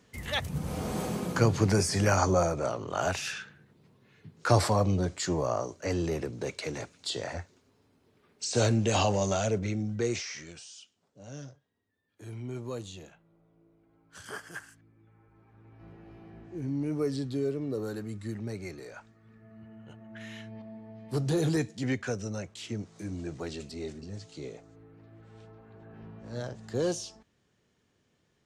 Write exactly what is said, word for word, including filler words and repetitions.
Kapıda silahlı adamlar, kafamda çuval, ellerimde kelepçe. Sende havalar bin beş yüz. Ha? Ümmü bacı. Ümmü bacı diyorum da böyle bir gülme geliyor. Bu devlet gibi kadına kim Ümmü bacı diyebilir ki? Ha, kız?